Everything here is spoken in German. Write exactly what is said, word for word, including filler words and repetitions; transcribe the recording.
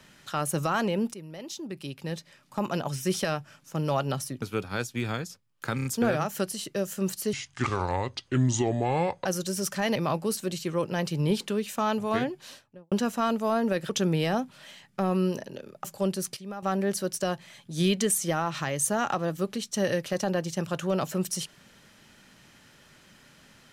Straße wahrnimmt, den Menschen begegnet, kommt man auch sicher von Norden nach Süden. Es wird heiß, wie heiß? Kann es werden? Naja, vierzig, fünfzig Grad im Sommer. Also das ist keine, im August würde ich die Route neunzig nicht durchfahren wollen, okay. oder runterfahren wollen, weil Rote Meer, ähm, aufgrund des Klimawandels wird es da jedes Jahr heißer, aber wirklich te- klettern da die Temperaturen auf fünfzig